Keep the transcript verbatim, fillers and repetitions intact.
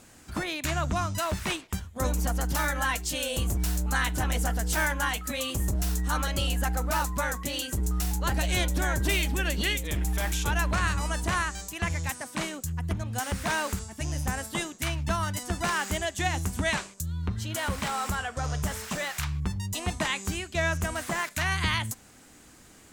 Cream in a one-go feet. Room starts to turn like cheese. My tummy starts to churn like grease. Harmonies like a rubber piece. Like an intern tease with a heat infection. All the while on my tie, feel like I got the flu. I think I'm gonna throw. I think this night is due. Ding dong, it's arrived in a dress. It's real. She don't know I'm on a robot test trip. In the back to you girls, got my sack fast.